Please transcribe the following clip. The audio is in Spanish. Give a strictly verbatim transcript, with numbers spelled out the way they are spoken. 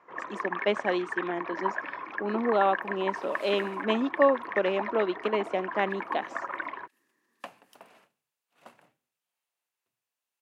y son pesadísimas, entonces uno jugaba con eso. En México, por ejemplo, vi que le decían canicas.